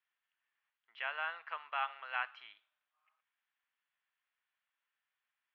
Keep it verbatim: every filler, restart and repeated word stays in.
Jalan Kembang Melati.